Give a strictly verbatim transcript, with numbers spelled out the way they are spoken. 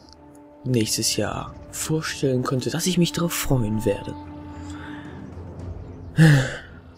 nächstes Jahr vorstellen konnte, dass ich mich darauf freuen werde.